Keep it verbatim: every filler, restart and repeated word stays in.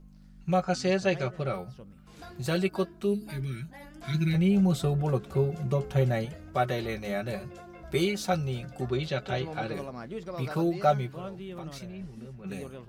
माखासे जायगाफोराव जालिकट्टु एबा हाग्रानि मोसौ बलदखौ दबथायनाय बादायलायनायानो बे साननि गुबै जाथाय आरो बिखौ गामिफोराव बांसिनै नुनो मोनो।